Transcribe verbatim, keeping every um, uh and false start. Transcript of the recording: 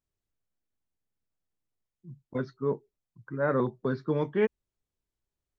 Pues co- claro, pues como que